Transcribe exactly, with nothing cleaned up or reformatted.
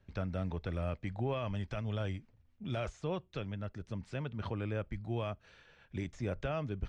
ניתן דנגות על הפיגוע, מה ניתן אולי לעשות על מנת לצמצם את מחוללי הפיגוע ליציאתם,